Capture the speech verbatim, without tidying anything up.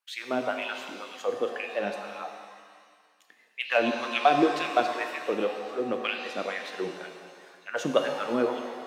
Sigma también los, los orcos crecen hasta... Mientras cuanto más luchan, más crecen, porque los músculos no pueden desarrollarse nunca. O sea, no es un concepto nuevo.